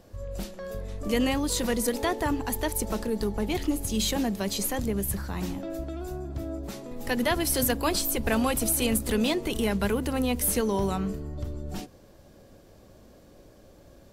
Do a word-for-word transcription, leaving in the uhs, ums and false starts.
Для наилучшего результата оставьте покрытую поверхность еще на два часа для высыхания. Когда вы все закончите, промойте все инструменты и оборудование ксилолом.